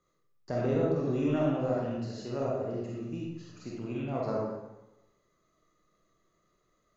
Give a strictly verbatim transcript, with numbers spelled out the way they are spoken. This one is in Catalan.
També va produir una modernització de l'aparell jurídic substituint-ne el grau.